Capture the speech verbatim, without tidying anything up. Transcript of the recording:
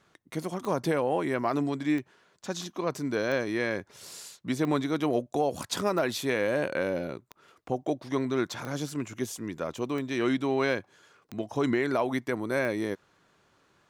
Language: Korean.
계속 할 것 같아요. 예, 많은 분들이 찾으실 것 같은데, 예, 미세먼지가 좀 없고 화창한 날씨에 예, 벚꽃 구경들 잘 하셨으면 좋겠습니다. 저도 이제 여의도에 뭐 거의 매일 나오기 때문에 예,